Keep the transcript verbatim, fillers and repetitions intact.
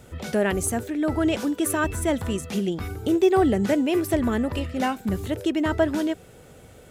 दौरान सफर लोगों ने उनके साथ सेल्फीज भी लीं। इन दिनों लंदन में मुसलमानों के खिलाफ नफरत की बिना पर होने